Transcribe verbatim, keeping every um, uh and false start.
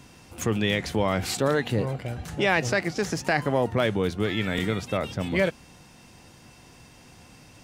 from the ex-wife. Starter kit. Oh, okay. Yeah, it's like it's just a stack of old Playboys, but you know, you got to start somewhere. You gotta